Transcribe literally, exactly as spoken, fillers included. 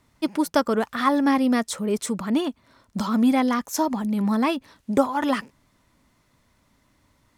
पुस्तकहरू आलमारीमा छोडेछु भने धमिरा लाग्छ भन्ने मलाई डर लाग्छ।